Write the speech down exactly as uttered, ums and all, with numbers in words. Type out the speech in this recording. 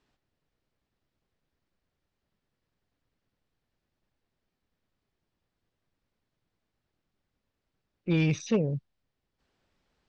Y sí,